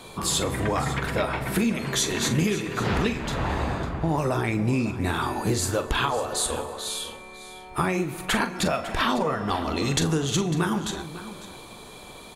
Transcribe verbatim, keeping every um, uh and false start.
Months of work. The Phoenix is nearly complete. All I need now is the power source. I've tracked a power anomaly to the Zoo Mountain.